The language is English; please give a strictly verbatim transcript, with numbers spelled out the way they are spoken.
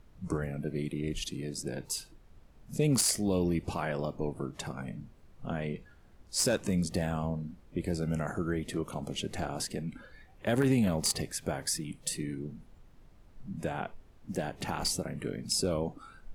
brand of A D H D is that things slowly pile up over time. I set things down because I'm in a hurry to accomplish a task, and everything else takes backseat to that that task that I'm doing. So